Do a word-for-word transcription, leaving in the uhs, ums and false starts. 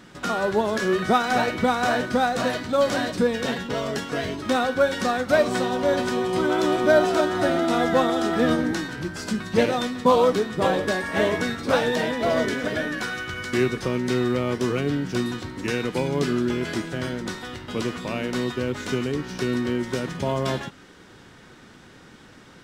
I want to ride, ride, ride that glory train. Now when my race on earth is through, there's one thing I want to do. It's to get on board and ride that glory train. Hear the thunder of our engines, get aboard her if we can. For the final destination is that far off